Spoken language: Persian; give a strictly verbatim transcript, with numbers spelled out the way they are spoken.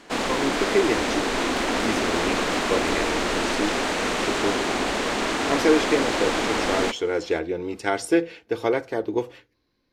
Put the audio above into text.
comunque che leggi میزبانی با نگرانی رسید چطور؟ همسرش که نسبت شوهرش داره از جریان میترسه دخالت کرد و گفت